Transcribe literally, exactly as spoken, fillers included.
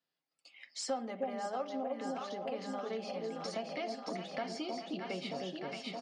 Són depredadors nocturns que es nodreixen d'insectes, crustacis i peixos.